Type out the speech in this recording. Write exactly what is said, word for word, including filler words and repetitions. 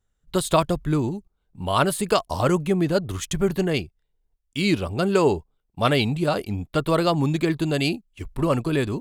కొత్త స్టార్టప్లు మానసిక ఆరోగ్యం మీద దృష్టి పెడుతున్నాయి! ఈ రంగంలో మన ఇండియా ఇంత త్వరగా ముందుకెళ్తుందని ఎప్పుడూ అనుకోలేదు.